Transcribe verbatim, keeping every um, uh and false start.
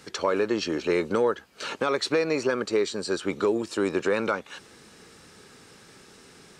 The toilet is usually ignored. Now I'll explain these limitations as we go through the drain down.